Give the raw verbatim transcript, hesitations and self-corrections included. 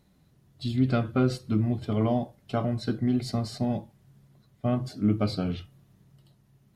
dix-huit impasse de Montferland, quarante-sept mille cinq cent vingt Le Passage